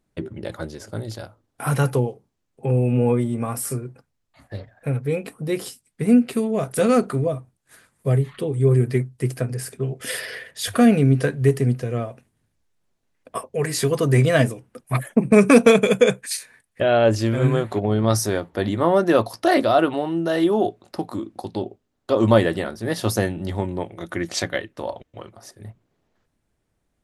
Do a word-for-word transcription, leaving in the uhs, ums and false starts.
タイプみたいな感じですかね、じゃあ、だと思います。あ。はい。なんか勉強でき、勉強は、座学は割と要領でできたんですけど、社会に見た、出てみたら、あ、俺仕事できないぞ。いやー、自分もよく思いますよ。やっぱり今までは答えがある問題を解くことがうまいだけなんですよね。所詮日本の学歴社会とは思いますよね。